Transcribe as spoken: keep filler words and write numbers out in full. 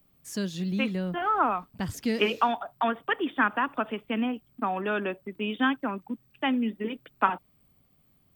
Ça, Julie, c'est là. Ça. Parce que. Et on, on, c'est pas des chanteurs professionnels qui sont là, là. C'est des gens qui ont le goût de s'amuser puis de passer